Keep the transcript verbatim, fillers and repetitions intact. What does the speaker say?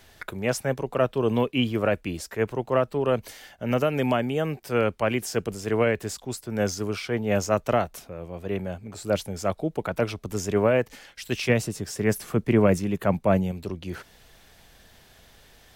Местная прокуратура, но и Европейская прокуратура. На данный момент полиция подозревает искусственное завышение затрат во время государственных закупок, а также подозревает, что часть этих средств переводили компаниям других